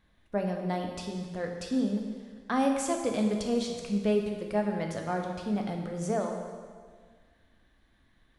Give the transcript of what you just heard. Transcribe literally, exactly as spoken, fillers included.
Spring of nineteen thirteen, I accepted invitations conveyed through the governments of Argentina and Brazil